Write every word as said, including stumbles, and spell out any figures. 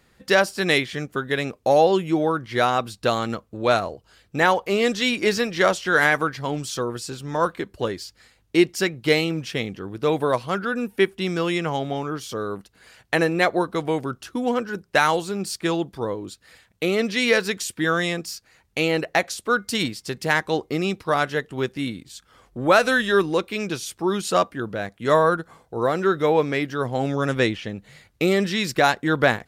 destination for getting all your jobs done well. Now, Angie isn't just your average home services marketplace. It's a game changer with over one hundred fifty million homeowners served and a network of over two hundred thousand skilled pros. Angie has experience and expertise to tackle any project with ease. Whether you're looking to spruce up your backyard or undergo a major home renovation, Angie's got your back.